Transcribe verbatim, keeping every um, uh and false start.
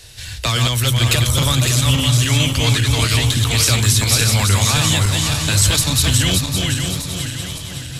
par une enveloppe de quatre-vingt-dix-huit millions pour des projets qui concernent essentiellement le rail, soixante millions